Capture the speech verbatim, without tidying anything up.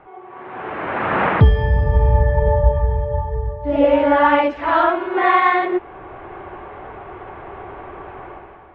Daylight come and